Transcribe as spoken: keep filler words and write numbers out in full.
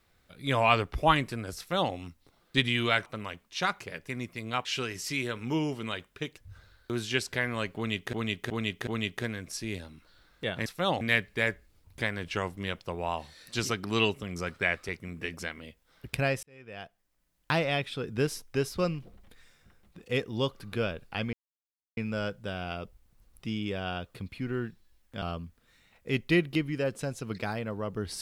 you know, other point in this film did you actually like chuck it, anything up, actually see him move and like pick. It was just kind of like when you when you when you when you couldn't see him. Yeah, in this film, and that that kind of drove me up the wall. Just like little things like that taking digs at me. Can I say that I actually this this one, it looked good. I mean, in the the the uh, computer, um, it did give you that sense of a guy in a rubber suit.